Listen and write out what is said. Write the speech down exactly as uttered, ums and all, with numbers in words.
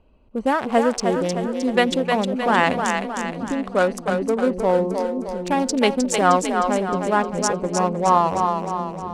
Without hesitating to venture on the flags, keeping close under the loopholes, trying to make himself hide the blackness of the long wall.